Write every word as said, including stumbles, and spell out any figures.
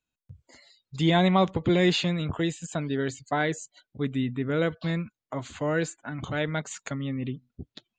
The animal population increases and diversifies with the development of forest and climax community.